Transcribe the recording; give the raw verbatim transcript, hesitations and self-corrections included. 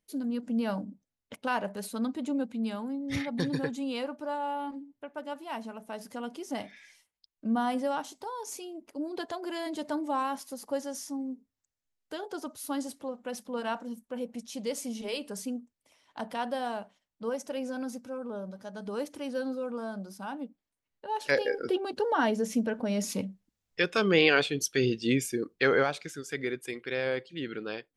Isso, na minha opinião. É claro, a pessoa não pediu minha opinião e não tá dando meu dinheiro para para pagar a viagem. Ela faz o que ela quiser. Mas eu acho tão assim, o mundo é tão grande, é tão vasto, as coisas são tantas opções para explorar, para repetir desse jeito, assim, a cada dois, três anos ir para Orlando, a cada dois, três anos Orlando, sabe? Eu acho que É, tem, tem muito mais, assim, para conhecer. eu também acho um desperdício. Eu, eu acho que assim, o segredo sempre é o equilíbrio, né?